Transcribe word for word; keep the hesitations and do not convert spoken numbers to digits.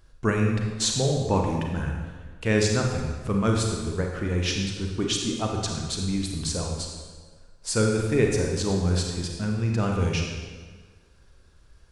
brained, small-bodied man cares nothing for most of the recreations with which the other types amuse themselves, so the theatre is almost his only diversion.